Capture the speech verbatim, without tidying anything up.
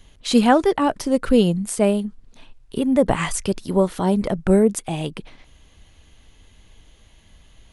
She held it out to the queen, saying, "In the basket you will find a bird's egg.